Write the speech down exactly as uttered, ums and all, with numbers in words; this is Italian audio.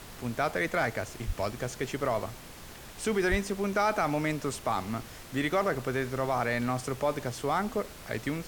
Puntata di TriCast, il podcast che ci prova. Subito all'inizio puntata, momento spam. Vi ricordo che potete trovare il nostro podcast su Anchor, iTunes,